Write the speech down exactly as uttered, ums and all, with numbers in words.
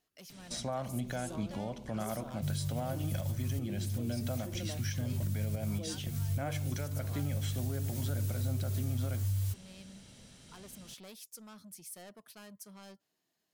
Vyslán unikátní kód pro nárok na testování a ověření respondenta na příslušném odběrovém místě. Náš úřad aktivně oslovuje pouze reprezentativní vzorek.